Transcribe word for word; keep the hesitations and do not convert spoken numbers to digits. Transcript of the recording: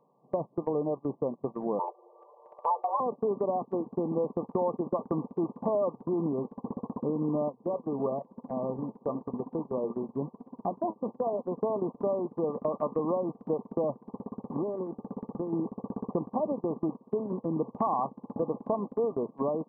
festival in every sense of the word. One or two good athletes in this, of course. We've got some superb juniors in uh, everywhere. Uh, he's come from the Tigray region. And just to say at this early stage of, of, of the race that uh, really the competitors we've seen in the past that have come through this race